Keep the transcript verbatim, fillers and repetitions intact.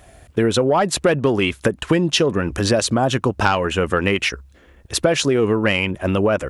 There is a widespread belief that twin children possess magical powers over nature, especially over rain and the weather.